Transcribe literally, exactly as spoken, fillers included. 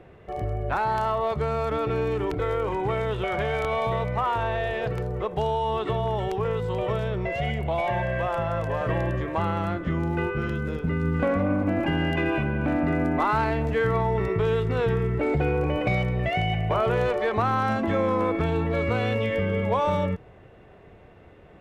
Now I got a little girl who wears her hair all high. The boys all whistle when she walks by. Why don't you mind your business? Mind your own business. Well, if you mind your business, then you won't